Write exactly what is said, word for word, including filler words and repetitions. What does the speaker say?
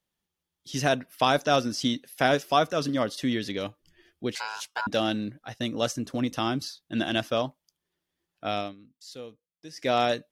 he's had five thousand five thousand yards two years ago, which he's done, I think, less than twenty times in the N F L. Um, so this guy,